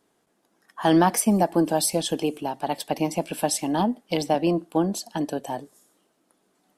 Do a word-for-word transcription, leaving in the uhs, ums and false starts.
El màxim de puntuació assolible per experiència professional és de vint punts en total.